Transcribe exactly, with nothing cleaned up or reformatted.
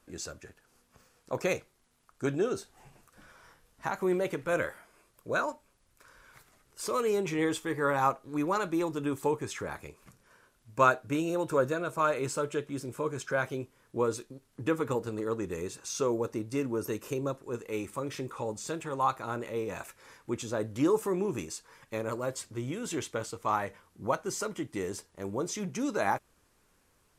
your subject. Okay, good news. How can we make it better? Well, Sony engineers figure out we want to be able to do focus tracking, but being able to identify a subject using focus tracking was difficult in the early days. So what they did was they came up with a function called Center Lock on A F, which is ideal for movies, and it lets the user specify what the subject is, and once you do that,